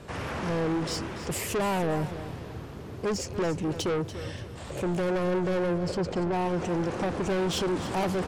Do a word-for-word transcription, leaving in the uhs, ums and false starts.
and the flower is lovely too. From then on, then it was just a wild, and the propagation of it